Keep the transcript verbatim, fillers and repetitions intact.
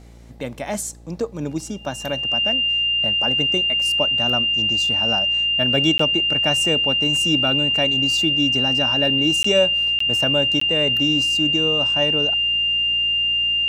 P M K S untuk menembusi pasaran tempatan dan paling penting ekspor dalam industri halal. Dan bagi topik perkasa potensi bangunkan industri di jelajah halal Malaysia, bersama kita di studio Khairul